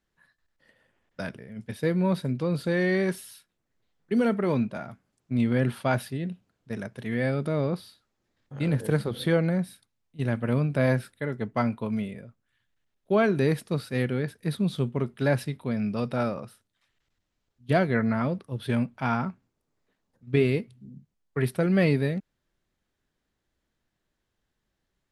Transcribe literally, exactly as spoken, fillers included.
Dale, empecemos entonces. Primera pregunta. Nivel fácil de la trivia de Dota dos. A Tienes ver, tres opciones y la pregunta es, creo que pan comido. ¿Cuál de estos héroes es un support clásico en Dota dos? Juggernaut, opción A. B. Crystal Maiden.